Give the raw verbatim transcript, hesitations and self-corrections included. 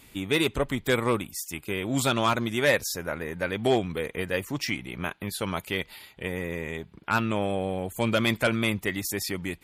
i veri e propri terroristi che usano armi diverse dalle, dalle bombe e dai fucili, ma insomma che eh, hanno fondamentalmente gli stessi obiettivi.